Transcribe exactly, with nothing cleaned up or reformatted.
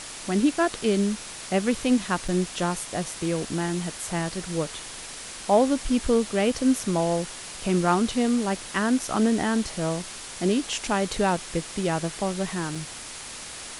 When he got in, everything happened just as the old man had said it would. All the people, great and small, came round him like ants on an ant-hill, and each tried to outbid the other for the ham.